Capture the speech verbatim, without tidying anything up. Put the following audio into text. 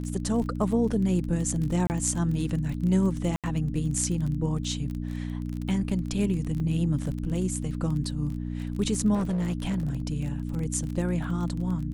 It's the talk of all the neighbors, and there are some even that know of their having been seen on board ship, and can tell you the name of the place they've gone to, which is more than I can, my dear, for it's a very hard one.